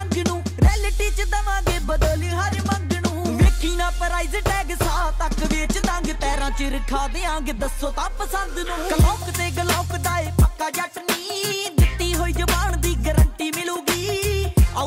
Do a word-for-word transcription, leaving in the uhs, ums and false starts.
मंगनू रैलिटी च दवांगे बदली हर मंगनू वेखी ना प्राइज टैग सा तक वेच दांगे पैरां च रखा देंगे दसो तां पसंद नू गलौक ते गलौक दा पक्का जट नी दित्ती होई जबान दी गारंटी मिलूगी।